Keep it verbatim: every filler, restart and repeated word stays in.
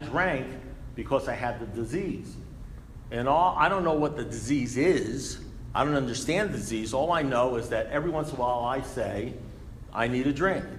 drank because I had the disease. And all, I don't know what the disease is. I don't understand the disease. All I know is that every once in a while I say, I need a drink.